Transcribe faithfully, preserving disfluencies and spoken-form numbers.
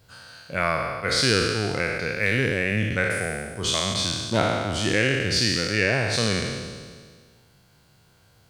er baseret på, at alle er inde i platformen på samme tid. Ja. Det vil sige, at alle kan se, hvad det er. Sådan en